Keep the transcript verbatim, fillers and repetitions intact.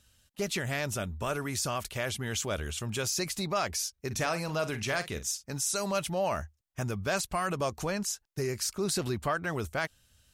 Get your hands on buttery soft cashmere sweaters from just sixty bucks, Italian leather jackets, and so much more. And the best part about Quince, they exclusively partner with Fact.